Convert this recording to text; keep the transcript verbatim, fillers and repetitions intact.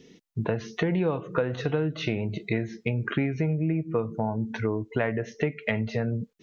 The study of cultural change is increasingly performed through kladistic engines